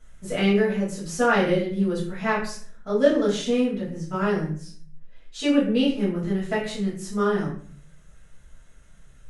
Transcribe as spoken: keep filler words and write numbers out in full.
His anger had subsided, and he was perhaps a little ashamed of his violence. She would meet him with an affectionate smile.